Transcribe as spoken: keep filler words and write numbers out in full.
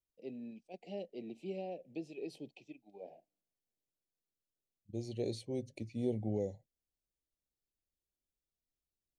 الفاكهة اللي فيها بذر اسود كتير جواها. بذر اسود كتير جواه.